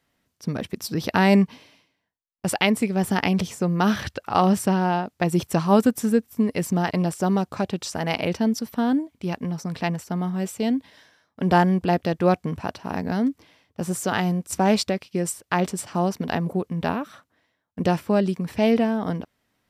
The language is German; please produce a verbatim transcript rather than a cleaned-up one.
zum Beispiel zu sich ein. Das Einzige, was er eigentlich so macht, außer bei sich zu Hause zu sitzen, ist mal in das Sommercottage seiner Eltern zu fahren. Die hatten noch so ein kleines Sommerhäuschen. Und dann bleibt er dort ein paar Tage. Das ist so ein zweistöckiges altes Haus mit einem roten Dach. Und davor liegen Felder und